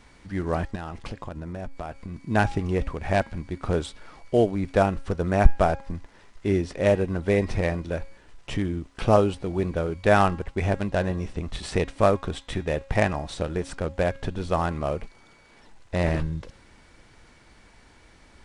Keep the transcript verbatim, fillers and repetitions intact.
view right now and click on the map button, nothing yet would happen, because all we've done for the map button is add an event handler to close the window down, but we haven't done anything to set focus to that panel. So let's go back to design mode and